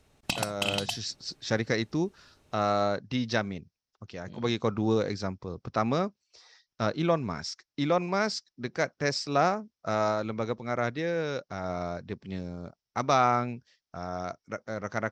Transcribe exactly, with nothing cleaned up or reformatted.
uh, syarikat itu uh, dijamin. Okay, aku bagi kau dua example. Pertama, uh, Elon Musk. Elon Musk dekat Tesla, uh, lembaga pengarah dia, uh, dia punya abang, uh, rakan-rakan